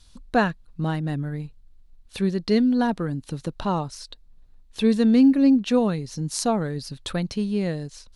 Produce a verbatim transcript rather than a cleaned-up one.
back my memory, through the dim labyrinth of the past, through the mingling joys and sorrows of twenty years.